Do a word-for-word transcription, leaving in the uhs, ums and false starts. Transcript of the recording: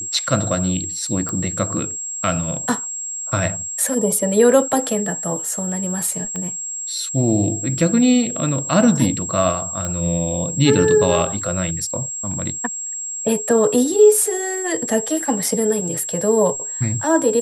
地下とかにすごいでっかく、あの、あ、はい。そうですよね。ヨーロッパ圏だとそうなりますよね。そう。逆に、あの、アルディはい。とか、あの、リードルとかは行かないんですかあんまり？えっと、イギリスだけかもしれないんですけど、はい。アーディ